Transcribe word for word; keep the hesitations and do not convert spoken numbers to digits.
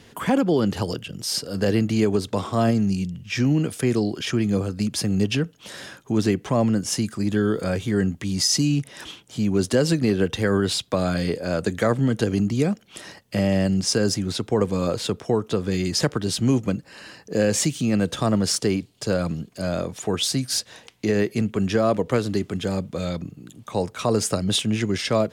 credible intelligence that India was behind the June fatal shooting of Hardeep Singh Nijjar, who was a prominent Sikh leader uh, here in B C. He was designated a terrorist by uh, the government of India and says he was supportive of a, support of a separatist movement uh, seeking an autonomous state um, uh, for Sikhs in Punjab, or present-day Punjab, um, called Khalistan. Mister Nijjar was shot